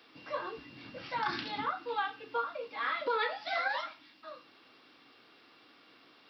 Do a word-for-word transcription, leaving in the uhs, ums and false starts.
Come, it's starting to get awful after Bonnie died. Bonnie died?